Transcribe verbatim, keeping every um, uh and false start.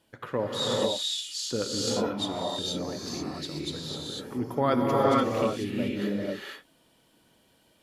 across certain parts of society. Require the driver to keep his leg